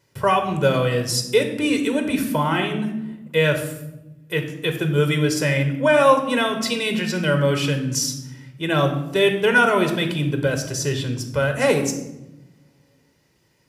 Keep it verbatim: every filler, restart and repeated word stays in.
Problem though is it'd be it would be fine if if if the movie was saying, well, you know, teenagers and their emotions, you know, they they're not always making the best decisions, but hey, it's